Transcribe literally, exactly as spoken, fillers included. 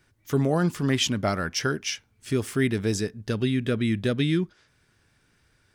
For more information about our church, feel free to visit w w w